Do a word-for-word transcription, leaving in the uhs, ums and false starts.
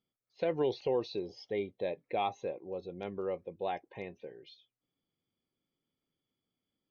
Several sources state that Gossett was a member of the Black Panthers.